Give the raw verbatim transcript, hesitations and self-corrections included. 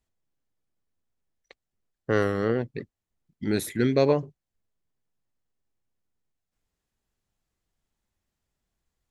Hı, Müslüm Baba.